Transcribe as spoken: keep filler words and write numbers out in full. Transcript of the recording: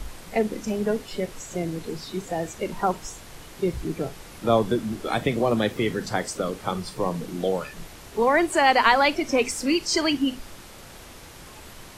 And potato chip sandwiches, she says, it helps if you're drunk. Though, the, I think one of my favorite texts, though, comes from Lauren. Lauren said, I like to take sweet chili heat